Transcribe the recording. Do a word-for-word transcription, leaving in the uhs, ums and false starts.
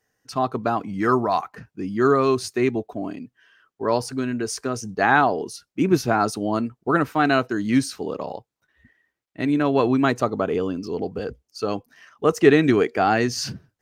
talk about Euroc, the Euro stablecoin. We're also going to discuss DAOs. Bebas has one. We're going to find out if they're useful at all. And you know what? We might talk about aliens a little bit. So let's get into it, guys.